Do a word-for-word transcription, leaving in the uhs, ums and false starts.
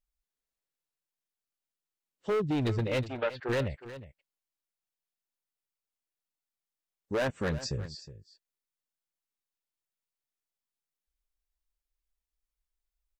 Polvine is an antimuscarinic. References